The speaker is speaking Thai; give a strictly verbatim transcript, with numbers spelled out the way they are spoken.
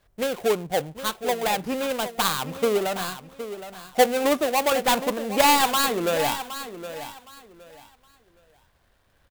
นี่คุณผมพักโรงแรมที่นี่มาสามคืนแล้วนะผมยังรู้สึกว่าบริการคุณมันแย่มากอยู่เลยอ่ะ